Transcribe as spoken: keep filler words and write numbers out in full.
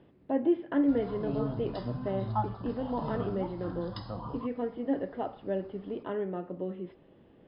But this unimaginable state of affairs is even more unimaginable if you consider the club's relatively unremarkable history.